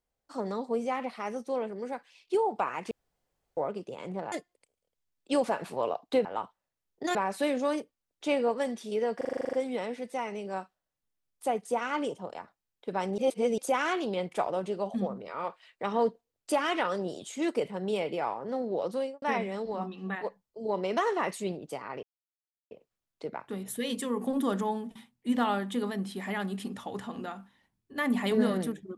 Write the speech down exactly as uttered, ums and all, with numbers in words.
可能回家这孩子做了什么事儿，又把这火给点起来，又反复了，对吧？那吧，所以说这个问题的根根源是在那个在家里头呀，对吧？你得得家里面找到这个火苗，嗯、然后家长你去给他灭掉。那我作为一个外人，我明白，我我没办法去你家里，对吧？对，所以就是工作中遇到了这个问题，还让你挺头疼的。那你还有没有就是